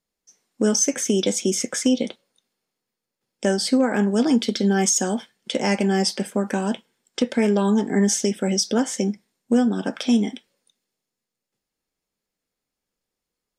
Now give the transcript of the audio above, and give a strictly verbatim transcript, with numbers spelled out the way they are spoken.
will succeed as he succeeded. Those who are unwilling to deny self, to agonize before God, to pray long and earnestly for his blessing, will not obtain it.